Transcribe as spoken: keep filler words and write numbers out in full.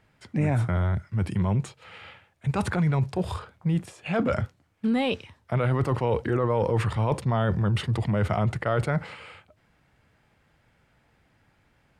ja. met, uh, met iemand. En dat kan hij dan toch niet hebben. Nee. En daar hebben we het ook wel eerder wel over gehad, maar, maar misschien toch om even aan te kaarten.